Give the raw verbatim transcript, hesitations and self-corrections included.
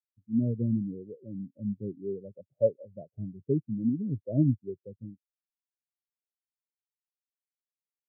if you know them and you're and, and that you're like a part of that conversation, and even with friends, which I think